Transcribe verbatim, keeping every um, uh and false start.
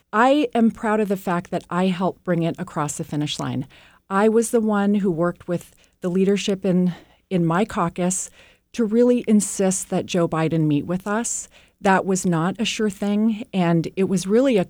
I am proud of the fact that I helped bring it across the finish line. I was the one who worked with the leadership in, in my caucus to really insist that Joe Biden meet with us. That was not a sure thing, and it was really a